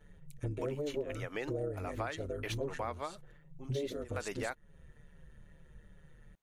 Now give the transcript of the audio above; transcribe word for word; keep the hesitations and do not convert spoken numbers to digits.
Originàriament, a la vall es trobava un sistema de llacs